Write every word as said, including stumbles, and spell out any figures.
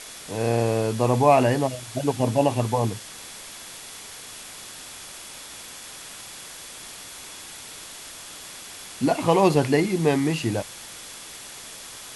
آه، ضربوه على عينه، قالوا خربانه خربانه. لا خلاص هتلاقيه م- مشي لا.